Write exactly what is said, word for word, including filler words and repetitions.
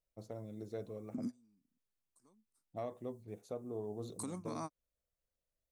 مثلا اللي زاد ولا حاجة. مين؟ كلوب. اه كلوب يحسب له جزء من كلوب الدوري. اه.